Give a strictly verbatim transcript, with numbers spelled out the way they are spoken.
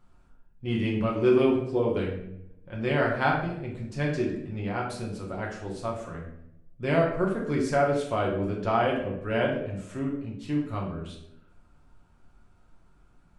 needing but little clothing, and they are happy and contented in the absence of actual suffering. They are perfectly satisfied with a diet of bread and fruit and cucumbers.